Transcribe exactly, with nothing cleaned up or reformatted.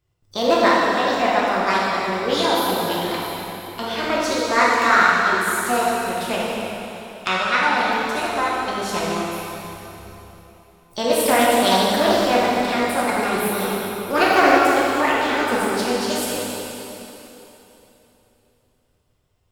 In the book, many hear about the life of the real Saint Nicholas and how much he loved God and stood for truth. I will have a link to the book in the show notes. In the story today, we're going to hear about the Council of Nicaea, one of the most important councils in church history.